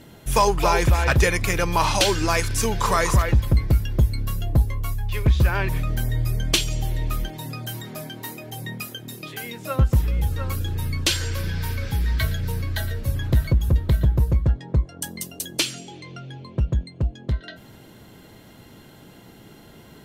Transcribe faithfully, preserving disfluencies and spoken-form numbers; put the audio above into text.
For life, I dedicated my whole life to Christ. You shine, Jesus.